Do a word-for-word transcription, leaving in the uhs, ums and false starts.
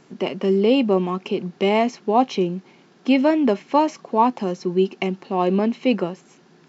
that the labour market bears watching given the first quarter's weak employment figures.